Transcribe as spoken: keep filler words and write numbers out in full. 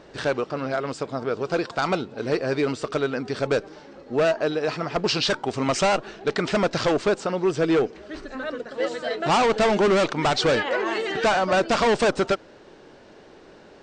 انتخاب القانون الهيئة العامة للمستقبل الانتخابات وطريقة عمل الهيئة هذه المستقلة للانتخابات، واحنا ما نحبوش نشكوا في المسار، لكن ثم تخوفات سنبرزها اليوم. هاو تو نقولوها لكم بعد شوية. تخوفات